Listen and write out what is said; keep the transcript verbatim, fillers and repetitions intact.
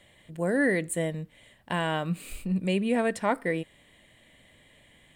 words, and um, maybe you have a talker.